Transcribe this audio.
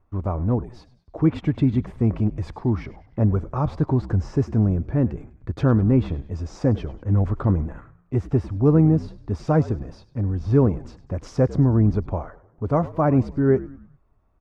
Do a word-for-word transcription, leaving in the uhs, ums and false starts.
without notice. Quick strategic thinking is crucial, and with obstacles consistently impending, determination is essential in overcoming them. It's this willingness, decisiveness, and resilience that sets Marines apart. With our fighting spirit,